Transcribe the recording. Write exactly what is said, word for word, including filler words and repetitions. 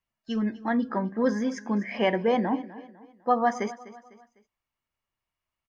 kiun oni konfuzis kun Herbeno, povas esti